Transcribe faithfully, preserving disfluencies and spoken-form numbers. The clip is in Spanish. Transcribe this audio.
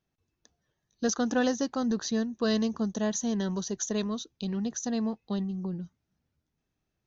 Los controles de conducción pueden encontrarse en ambos extremos, en un extremo o en ninguno.